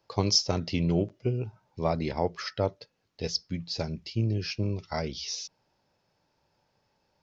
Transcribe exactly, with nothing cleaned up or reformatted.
Konstantinopel war die Hauptstadt des Byzantinischen Reichs.